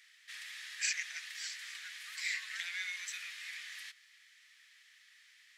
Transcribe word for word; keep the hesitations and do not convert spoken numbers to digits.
A mí me gusta lo mismo.